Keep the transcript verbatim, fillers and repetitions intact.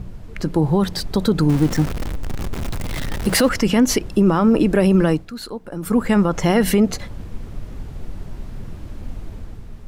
Het behoort tot de doelwitten. Ik zocht de Gentse imam Ibrahim Laïtous op en vroeg hem wat hij vindt